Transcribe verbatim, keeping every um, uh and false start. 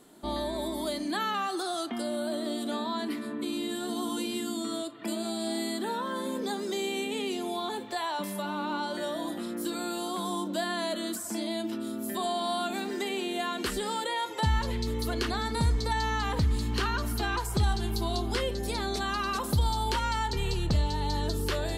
Oh, and I look good on you, you look good on me. Want that follow through, better simp for me. I'm too damn bad for none of that. How fast loving for a weekend laugh? Oh, I need effort.